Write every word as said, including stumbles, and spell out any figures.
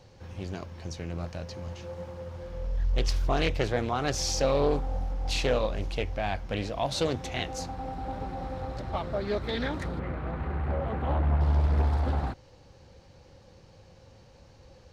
He's not concerned about that too much. It's funny because Raymana's so chill and kick back, but he's also intense. Papa, you okay now?